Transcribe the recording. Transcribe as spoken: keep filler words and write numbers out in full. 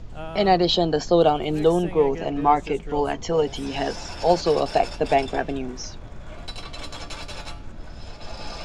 In addition, the slowdown in loan growth and market volatility has also affected the bank revenues.